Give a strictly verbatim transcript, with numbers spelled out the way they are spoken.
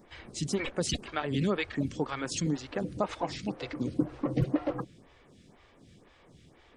C'était Pacific Mariano avec une programmation musicale pas franchement techno.